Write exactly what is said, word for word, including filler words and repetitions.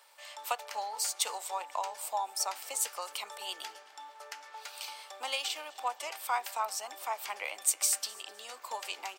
for the polls to avoid all forms of physical campaigning. Malaysia reported five thousand five hundred sixteen new COVID nineteen